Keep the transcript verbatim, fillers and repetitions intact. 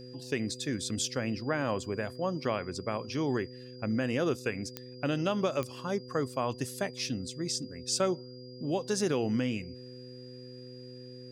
things too, some strange rows with F one drivers about jewellery and many other things, and a number of high-profile defections recently. So what does it all mean?